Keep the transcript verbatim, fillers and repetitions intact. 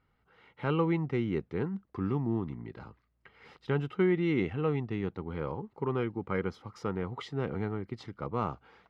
헬로윈 데이에 뜬 블루문입니다. 지난주 토요일이 헬로윈 데이였다고 해요. 코로나십구 바이러스 확산에 혹시나 영향을 끼칠까봐